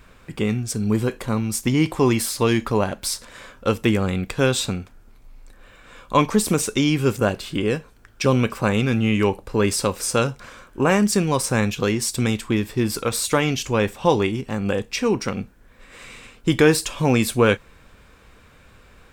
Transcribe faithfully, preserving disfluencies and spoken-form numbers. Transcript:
begins, and with it comes the equally slow collapse of the Iron Curtain. On Christmas Eve of that year, John McClane, a New York police officer, lands in Los Angeles to meet with his estranged wife Holly and their children. He goes to Holly's work